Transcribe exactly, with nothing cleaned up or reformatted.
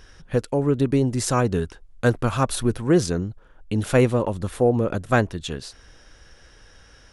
had already been decided, and perhaps with reason, in favor of the former advantages.